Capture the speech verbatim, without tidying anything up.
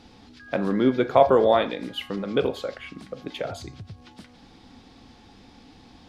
and remove the copper windings from the middle section of the chassis.